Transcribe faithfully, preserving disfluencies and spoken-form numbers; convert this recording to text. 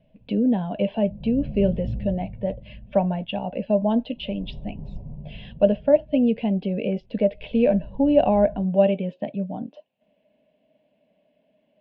do now if I do feel disconnected from my job, if I want to change things? Well, the first thing you can do is to get clear on who you are and what it is that you want.